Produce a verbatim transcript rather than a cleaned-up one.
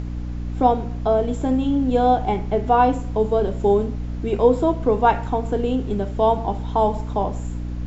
from a listening ear and advice over the phone we also provide counselling in the form of house calls